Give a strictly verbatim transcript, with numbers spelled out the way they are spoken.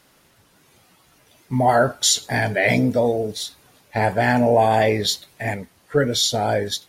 Marx and Engels have analyzed and criticized